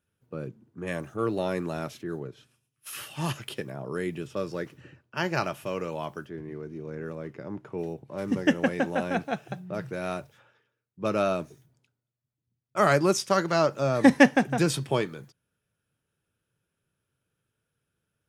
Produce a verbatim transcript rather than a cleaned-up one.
But, man, her line last year was fucking outrageous. I was like, I got a photo opportunity with you later. Like, I'm cool. I'm not going to wait in line. Fuck that. But, uh, all right, let's talk about um, disappointment.